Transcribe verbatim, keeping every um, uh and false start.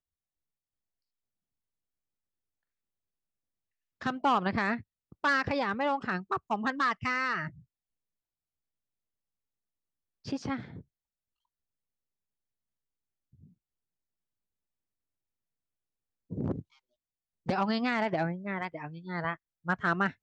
คำตอบนะคะปลาขยะไม่ลงถังปรับสองพันบาทค่ะชิชะเดี๋ยวเอาง่ายๆแล้วเดี๋ยวเอาง่ายๆแล้วเดี๋ยวเอาง่ายๆแล้วมาถามมา